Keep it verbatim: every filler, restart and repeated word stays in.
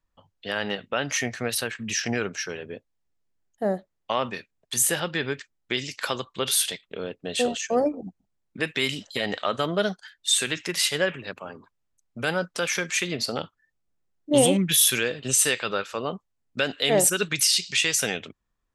Yani ben çünkü mesela şu düşünüyorum şöyle bir. He. Abi bize abi böyle belli kalıpları sürekli öğretmeye Hı, çalışıyor. aynen. Ve belli yani adamların söyledikleri şeyler bile hep aynı. Ben hatta şöyle bir şey diyeyim sana. Ne? Uzun bir süre liseye kadar falan ben He. emizarı bitişik bir şey sanıyordum.